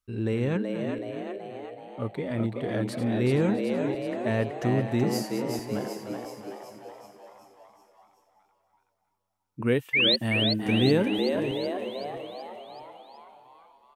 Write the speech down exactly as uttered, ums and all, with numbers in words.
layer. Okay, I need to add some layer. Add to this map. Great. And the layer.